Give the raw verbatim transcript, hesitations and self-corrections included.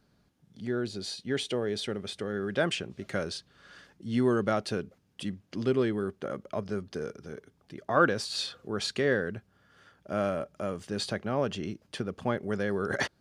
yours is your story is sort of a story of redemption, because you were about to, you literally were of the the the, the artists were scared uh, of this technology to the point where they were